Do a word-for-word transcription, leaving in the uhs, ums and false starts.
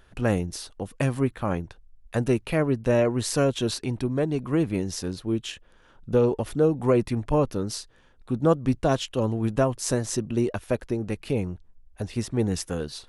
planes of every kind, and they carried their researches into many grievances which, though of no great importance, could not be touched on without sensibly affecting the king and his ministers.